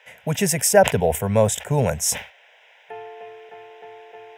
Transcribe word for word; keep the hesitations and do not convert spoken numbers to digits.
which is acceptable for most coolants.